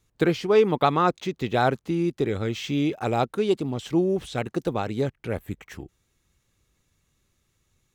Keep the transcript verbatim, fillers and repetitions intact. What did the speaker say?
ترٛیٚشوے مقامات چھِ تجارتی تہٕ رہٲئشی علاقہٕ ییٚتہِ مصروٗف سڑکہٕ تہٕ واریاہ ٹریفک چھُ۔